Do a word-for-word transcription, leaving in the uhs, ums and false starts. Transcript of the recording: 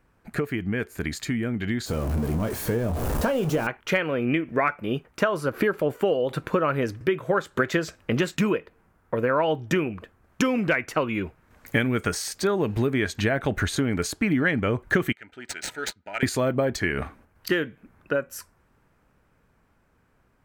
Kofi admits that he's too young to do so and that he might fail. Tiny Jack, channeling Newt Rockney, tells the fearful foal to put on his big horse britches and just do it, or they're all doomed. Doomed, I tell you! And with a still oblivious Jackal pursuing the speedy Rainbow, Kofi completes his first body slide by two. Dude, that's